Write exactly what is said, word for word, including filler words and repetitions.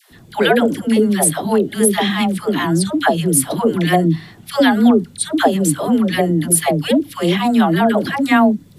Bộ Lao động Thương binh và Xã hội đưa ra hai phương án rút bảo hiểm xã hội một lần. Phương án một, rút bảo hiểm xã hội một lần được giải quyết với hai nhóm lao động khác nhau.